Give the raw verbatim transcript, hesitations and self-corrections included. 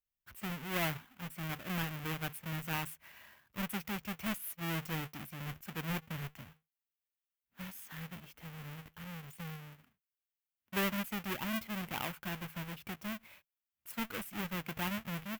zehn Uhr, als sie noch immer im Lehrerzimmer saß und sich durch die Tests wühlte, die sie noch zu benoten hatte. Was habe ich damit angesehen? Während sie die eintönige Aufgabe verrichtete, zog es ihre Gedanken wie